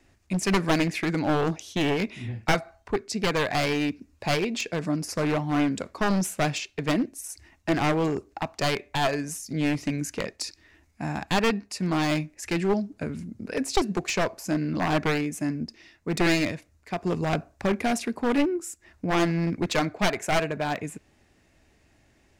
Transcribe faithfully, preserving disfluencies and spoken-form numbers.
instead of running through them all here, yeah. I've put together a page over on slow your home dot com slash events, and I will update as new things get uh, added to my schedule. Of it's just bookshops and libraries, and we're doing a couple of live podcast recordings. One which I'm quite excited about is